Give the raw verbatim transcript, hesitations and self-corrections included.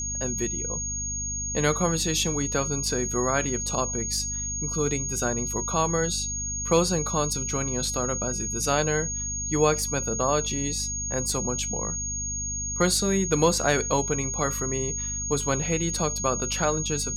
and video. In our conversation, we delved into a variety of topics, including designing for commerce, pros and cons of joining a startup as a designer, U X methodologies, and so much more. Personally, the most eye-opening part for me was when Haiti talked about the challenges of